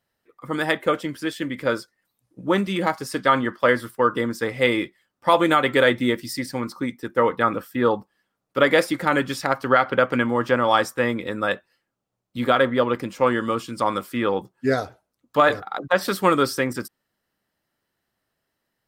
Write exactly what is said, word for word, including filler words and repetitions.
from the head coaching position, because when do you have to sit down your players before a game and say, hey, probably not a good idea if you see someone's cleat to throw it down the field. But I guess you kind of just have to wrap it up in a more generalized thing and let you got to be able to control your emotions on the field. Yeah. But yeah. that's just one of those things that's